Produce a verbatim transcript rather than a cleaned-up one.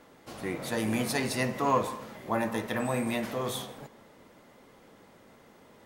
Sí, seis mil seiscientos cuarenta y tres movimientos